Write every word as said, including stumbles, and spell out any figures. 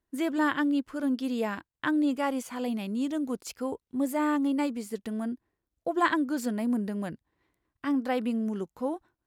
जेब्ला आंनि फोरोंगिरिया आंनि गारि सालायनायनि रोंग'थिखौ मोजाङै नायबिजिरदोंमोन, अब्ला आं गोजोन्नाय मोनदोंमोन। आं ड्राइभिं मुलुगखौ